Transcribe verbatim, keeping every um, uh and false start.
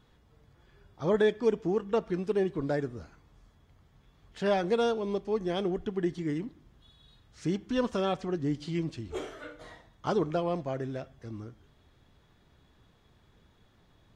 അവരുടെയൊക്കെ ഒരു പൂർണ്ണ പിന്തുണ എനിക്കുണ്ടായിരുന്നതാണ്. പക്ഷേ അങ്ങനെ വന്നപ്പോൾ ഞാൻ വോട്ട് പിടിക്കുകയും സി പി എം സ്ഥാനാർത്ഥിയോടെ ജയിക്കുകയും ചെയ്യും. അതുണ്ടാവാൻ പാടില്ല എന്ന്